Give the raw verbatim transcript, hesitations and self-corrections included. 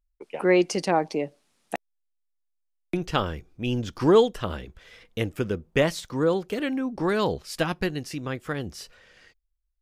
Yeah. Great to talk to you. Bye. Time means grill time. And for the best grill, get a new grill. Stop in and see my friends.